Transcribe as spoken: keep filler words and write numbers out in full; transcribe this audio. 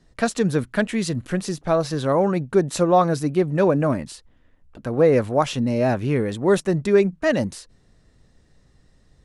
Customs of countries and princes' palaces are only good so long as they give no annoyance, but the way of washing they have here is worse than doing penance.